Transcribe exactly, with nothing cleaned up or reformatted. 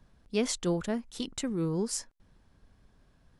Yes, daughter, keep to rules.